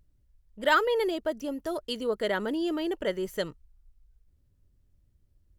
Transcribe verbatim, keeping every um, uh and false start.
గ్రామీణ నేపథ్యంతో ఇది ఒక రమణీయమైన ప్రదేశం.